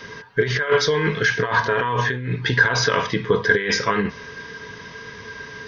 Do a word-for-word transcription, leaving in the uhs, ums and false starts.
Richardson sprach daraufhin Picasso auf die Porträts an.